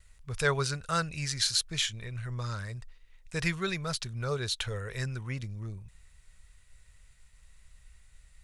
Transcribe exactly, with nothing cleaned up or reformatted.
but there was an uneasy suspicion in her mind that he really must have noticed her in the reading room.